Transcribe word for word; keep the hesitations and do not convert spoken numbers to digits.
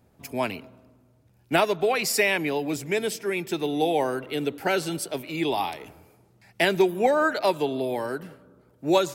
twenty. Now the boy Samuel was ministering to the Lord in the presence of Eli, and the word of the Lord was